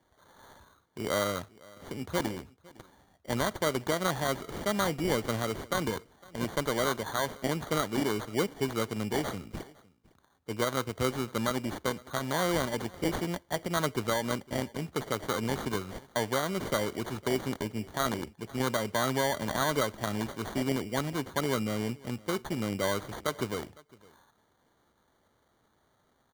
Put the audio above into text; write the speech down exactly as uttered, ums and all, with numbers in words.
uh, sitting pretty. And that's why the governor has some ideas on how to spend it, and he sent a letter to House and Senate leaders with his recommendations. The governor proposes the money be spent primarily on education, economic development, and infrastructure initiatives around the site, which is based in Aiken County, with nearby Barnwell and Allendale counties receiving one hundred twenty-one million dollars and thirteen million dollars respectively.